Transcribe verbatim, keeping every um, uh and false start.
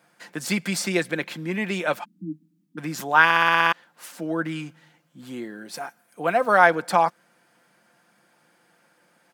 that Z P C has been a community of hope for these last forty years. Whenever I would talk